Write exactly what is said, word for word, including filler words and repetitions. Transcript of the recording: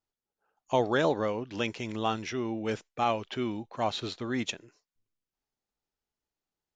A railroad linking Lanzhou with Baotou crosses the region.